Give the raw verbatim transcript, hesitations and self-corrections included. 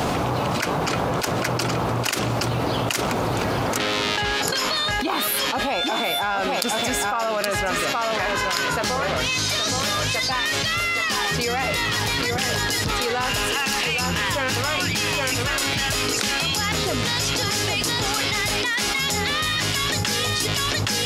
Yes! Okay, okay, um, okay, just, okay, just follow um, what is wrong. Just follow what is wrong. Step forward, step forward, step back, step back. To your right, to your right, to your left, to your left, turn to the right, turn to the right.